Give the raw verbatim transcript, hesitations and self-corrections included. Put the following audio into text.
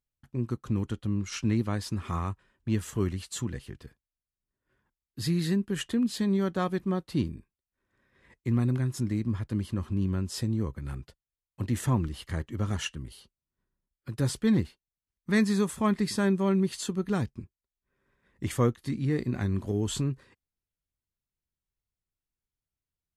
geknotetem, schneeweißen Haar mir fröhlich zulächelte. »Sie sind bestimmt Señor David Martin.« In meinem ganzen Leben hatte mich noch niemand Señor genannt, und die Förmlichkeit überraschte mich. »Das bin ich. Wenn Sie so freundlich sein wollen, mich zu begleiten.« Ich folgte ihr in einen großen,